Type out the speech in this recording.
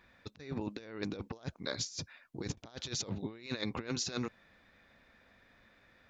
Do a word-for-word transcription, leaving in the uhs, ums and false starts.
the table there in the blackness, with patches of green and crimson